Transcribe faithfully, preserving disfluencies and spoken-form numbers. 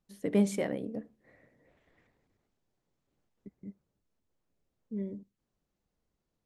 随便写了一个。嗯。